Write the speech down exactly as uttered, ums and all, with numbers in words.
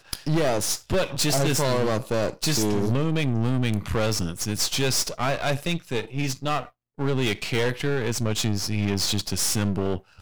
Yes, but just I this thought about that just too. looming, looming presence. It's just I, I think that he's not really a character as much as he is just a symbol